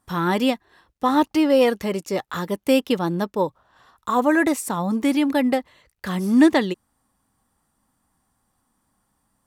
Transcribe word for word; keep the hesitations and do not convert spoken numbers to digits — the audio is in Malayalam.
ഭാര്യ പാർട്ടി വെയർ ധരിച്ച് അകത്തേക്ക് വന്നപ്പോ അവളുടെ സൗന്ദര്യം കണ്ട് കണ്ണു തള്ളി.